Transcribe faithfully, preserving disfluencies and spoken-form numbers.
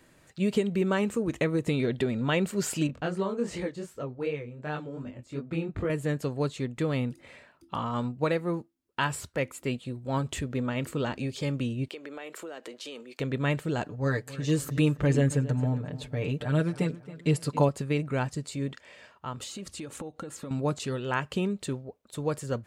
You can be mindful with everything you're doing. Mindful sleep, as long as you're just aware in that moment, you're being present of what you're doing, um, whatever aspects that you want to be mindful at, you can be. You can be mindful at the gym. You can be mindful at work. Just being present in the moment, right? Another thing is to cultivate gratitude. Um, shift your focus from what you're lacking to to what is a